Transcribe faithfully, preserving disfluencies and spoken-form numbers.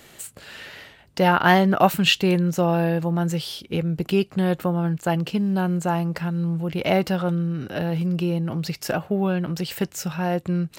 der allen offen stehen soll, wo man sich eben begegnet, wo man mit seinen Kindern sein kann, wo die Älteren äh, hingehen, um sich zu erholen, um sich fit zu halten.